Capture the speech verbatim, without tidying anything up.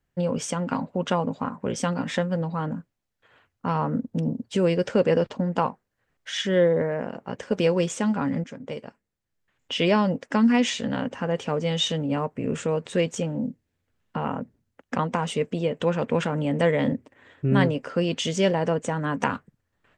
你有香港护照的话，或者香港身份的话呢，啊、你就有一个特别的通道，是呃特别为香港人准备的。只要你刚开始呢，它的条件是你要，比如说最近啊、刚大学毕业多少多少年的人，那嗯你可以直接来到加拿大，